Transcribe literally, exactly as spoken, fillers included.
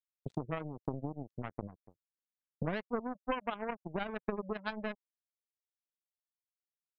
Tuhannya sendiri semata-mata. Mereka lupa bahawa segala kelebihan dan